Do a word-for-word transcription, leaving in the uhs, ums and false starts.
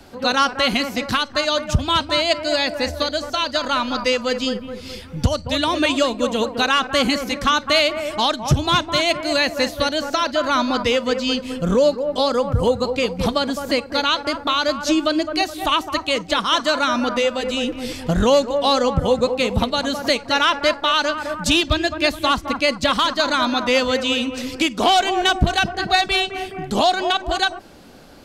कराते हैं सिखाते और झुमाते एक ऐसे स्वर साज रामदेव जी। दो दिलों में योग जो कराते हैं सिखाते और झुमाते एक ऐसे स्वर साज रामदेव जी। रोग और भोग के भंवर से कराते पार जीवन के स्वास्थ्य के जहाज रामदेव जी। रोग और भोग के भंवर से कराते पार जीवन के स्वास्थ्य के जहाज रामदेव जी। कि घोर नफरत पे भी घोर नफरत